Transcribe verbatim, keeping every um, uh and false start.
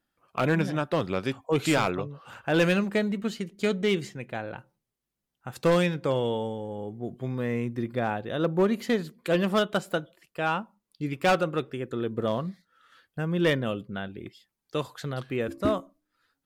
Αν είναι ναι. δυνατόν, δηλαδή. Όχι τι άλλο. άλλο. Αλλά εμένα μου κάνει εντύπωση γιατί και ο Ντέιβις είναι καλά. Αυτό είναι το που, που με ιντριγκάρει. Αλλά μπορεί, ξέρεις, καμιά φορά τα στατιστικά, ειδικά όταν πρόκειται για το LeBron, να μην λένε όλη την αλήθεια. Το έχω ξαναπεί αυτό.